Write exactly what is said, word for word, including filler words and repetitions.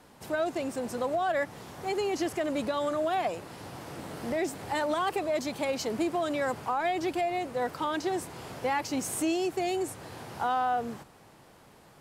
throw things into the water, they think it's just going to be going away. There's a lack of education. People in Europe are educated, they're conscious, they actually see things. Um,